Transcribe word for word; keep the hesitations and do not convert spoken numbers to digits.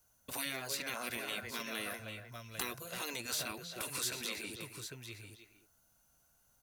भयासिना हारिनि मामलाया दाबो आंनि गोसोआव दुखु सोमजिहोयो।